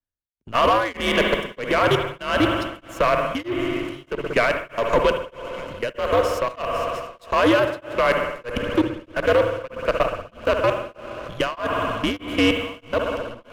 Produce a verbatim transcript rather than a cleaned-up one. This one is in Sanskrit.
नारायणेन कतिपयानि ज्ञानि सार्ये द्रव्याणि अभवन् यतः सः छायाचित्राणि ग्रहीतुं नगरपरितः इतः यानि लेखे न